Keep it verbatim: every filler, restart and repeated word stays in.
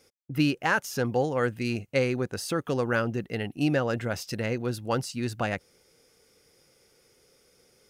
The at symbol, or the A with a circle around it in an email address today, was once used by a